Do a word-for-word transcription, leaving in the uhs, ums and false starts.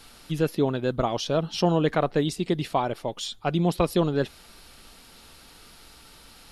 L'ottimizzazione del browser sono le caratteristiche di Firefox, a dimostrazione del